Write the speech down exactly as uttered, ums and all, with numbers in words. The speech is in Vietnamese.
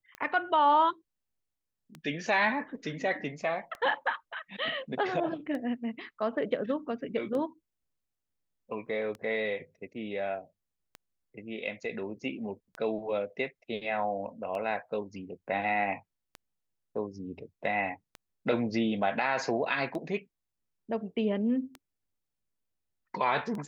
À con bò. Chính xác, chính xác, chính xác. Được không? Có sự trợ giúp, có sự trợ giúp. Ok, ok. Thế thì uh, thế thì em sẽ đố chị một câu uh, tiếp theo, đó là câu gì được ta? Câu gì được ta? Đồng gì mà đa số ai cũng thích? Đồng tiền. Quá chính